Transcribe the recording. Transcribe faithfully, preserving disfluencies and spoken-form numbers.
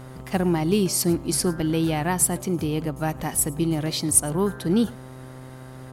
Karmali sun iso balle yara satin da ya gabata sabilin rashin tsaro tuni